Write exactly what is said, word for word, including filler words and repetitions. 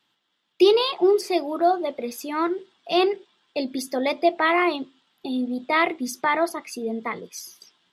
Tiene un seguro de presión en el pistolete para evitar disparos accidentales.